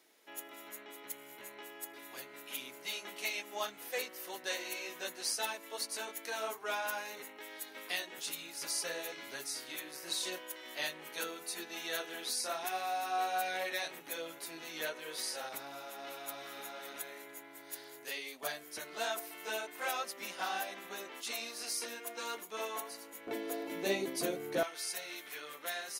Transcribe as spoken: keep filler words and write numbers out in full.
When evening came one fateful day, the disciples took a ride, and Jesus said, let's use the ship and go to the other side, and go to the other side. They went and left the crowds behind with Jesus in the boat. They took our Savior as